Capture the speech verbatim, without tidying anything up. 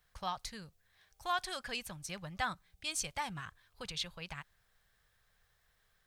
Clause two Clause two 可以总结文档、编写代码，或者是回答